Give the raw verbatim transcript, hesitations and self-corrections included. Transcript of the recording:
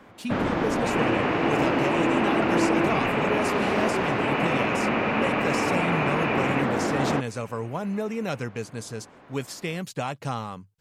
Keep your business running with up to eighty-nine percent off U S P S and U P S. Make the same no-brainer decision as over one million other businesses with Stamps dot com.